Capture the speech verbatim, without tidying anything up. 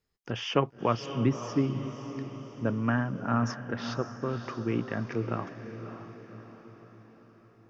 The shop was busy. The man asked the shepherd to wait until the afternoon.